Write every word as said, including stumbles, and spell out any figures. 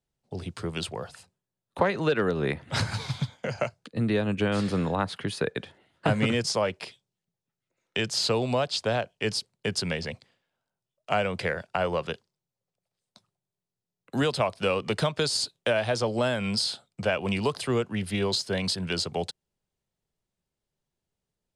will he prove his worth? Quite literally. Indiana Jones and the Last Crusade. I mean, it's like, it's so much that it's it's amazing. I don't care. I love it. Real talk, though. The compass uh, has a lens that when you look through it reveals things invisible to